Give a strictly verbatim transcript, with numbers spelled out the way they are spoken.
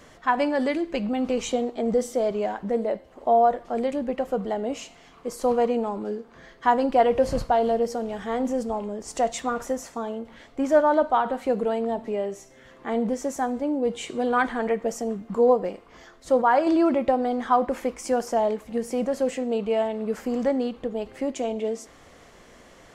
Having a little pigmentation in this area, the lip, or a little bit of a blemish is so very normal. Having keratosis pilaris on your hands is normal. Stretch marks is fine. These are all a part of your growing up years, and this is something which will not one hundred percent go away. So while you determine how to fix yourself, you see the social media and you feel the need to make few changes,